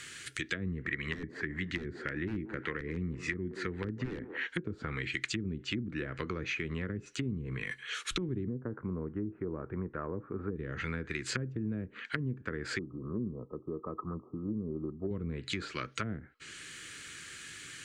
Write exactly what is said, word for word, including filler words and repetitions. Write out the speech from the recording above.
В питании применяется в виде солей, которые ионизируются в воде. Это самый эффективный тип для поглощения растениями, в то время как многие хелаты металлов заряжены отрицательно, а некоторые соединения, такие как мочевина или борная кислота,